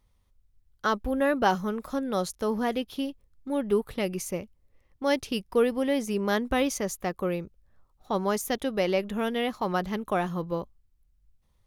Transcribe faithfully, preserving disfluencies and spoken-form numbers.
আপোনাৰ বাহনখন নষ্ট হোৱা দেখি মোৰ দুখ লাগিছে। মই ঠিক কৰিবলৈ যিমান পাৰি চেষ্টা কৰিম। সমস্যাটো বেলেগ ধৰণেৰে সমাধান কৰা হ'ব।